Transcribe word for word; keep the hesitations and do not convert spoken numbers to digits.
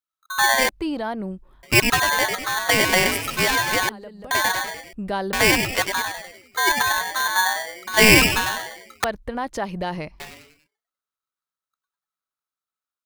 ਤੇ ਧੀਰਾਂ ਨੂੰ ਗੱਲ ਵਰਤਣਾ ਚਾਹੀਦਾ ਹੈ।